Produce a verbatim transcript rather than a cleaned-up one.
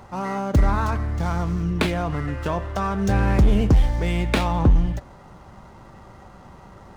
รักคำเดียวมันจบตอนไหนไม่ต้อง